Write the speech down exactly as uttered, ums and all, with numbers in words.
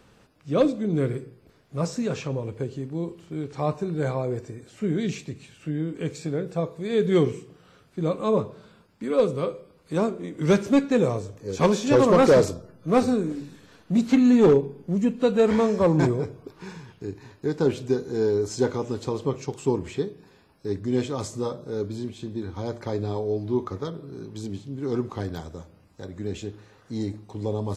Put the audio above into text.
Yaz günleri nasıl yaşamalı peki? Bu tatil rehaveti, suyu içtik, suyu eksilen takviye ediyoruz filan ama biraz da ya üretmek de lazım. Evet, çalışacak ama nasıl? Lazım. Nasıl? Bitilliyor, vücutta derman kalmıyor. Evet tabii şimdi e, sıcak altında çalışmak çok zor bir şey. E, güneş aslında e, bizim için bir hayat kaynağı olduğu kadar e, bizim için bir ölüm kaynağı da. Yani güneşi iyi kullanamaz.